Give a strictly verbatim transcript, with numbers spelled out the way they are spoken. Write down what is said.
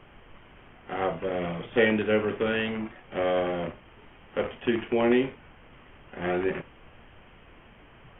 I've uh, sanded everything uh, up to two twenty. Uh,